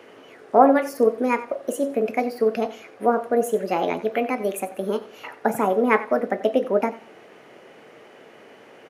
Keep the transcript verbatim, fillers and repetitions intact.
All over suit में आपको इसी प्रिंट का जो सूट है वो आपको रिसीव हो जाएगा। ये प्रिंट आप देख सकते हैं और साइड में आपको दुपट्टे पे गोटा